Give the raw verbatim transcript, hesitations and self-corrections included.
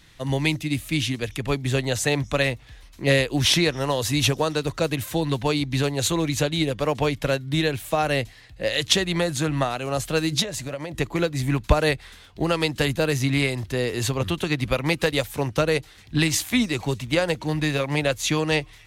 momenti difficili, perché poi bisogna sempre eh, uscirne, no? Si dice quando hai toccato il fondo poi bisogna solo risalire, però poi tra il dire e il fare eh, c'è di mezzo il mare. Una strategia sicuramente è quella di sviluppare una mentalità resiliente e soprattutto che ti permetta di affrontare le sfide quotidiane con determinazione